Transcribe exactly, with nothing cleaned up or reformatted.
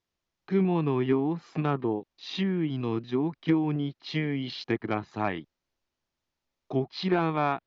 雲の様子など周囲の状況に注意してください。こちらは